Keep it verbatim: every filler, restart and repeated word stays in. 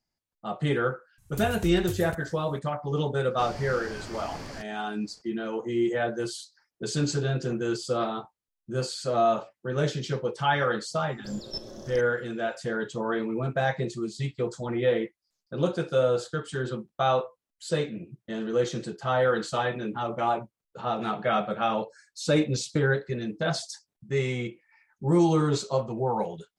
uh, Peter. But then at the end of chapter twelve, we talked a little bit about Herod as well. And, you know, he had this this incident and this uh, this uh, relationship with Tyre and Sidon there in that territory. And we went back into Ezekiel twenty-eight and looked at the scriptures about Satan in relation to Tyre and Sidon, and how God, how not God, but how Satan's spirit can infest the rulers of the world